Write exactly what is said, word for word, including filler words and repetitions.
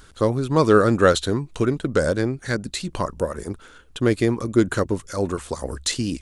So his mother undressed him, put him to bed, and had the teapot brought in to make him a good cup of elderflower tea.